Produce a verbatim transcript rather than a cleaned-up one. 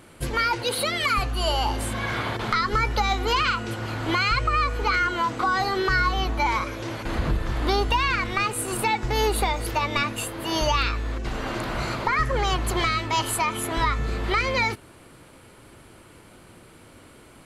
Mən düşünmədiniz. Amma dövlət mənim haqlarımı qorumalıdır. Bir də mən sizə bir söz demək istəyirəm. Baxmayın ki, mənim beş yaşım var. Mən öz